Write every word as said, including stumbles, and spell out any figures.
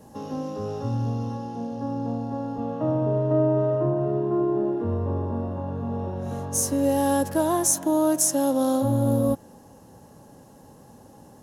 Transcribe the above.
Свят Господь Саваоф.